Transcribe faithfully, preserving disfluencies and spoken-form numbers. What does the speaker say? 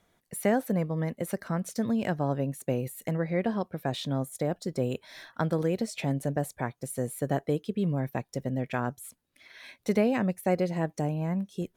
Sales enablement is a constantly evolving space, and we're here to help professionals stay up to date on the latest trends and best practices so that they can be more effective in their jobs. Today, I'm excited to have Diane